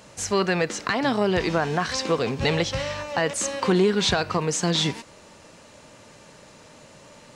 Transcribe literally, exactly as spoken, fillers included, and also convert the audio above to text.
Es wurde mit einer Rolle über Nacht berühmt, nämlich als cholerischer Kommissar Juve.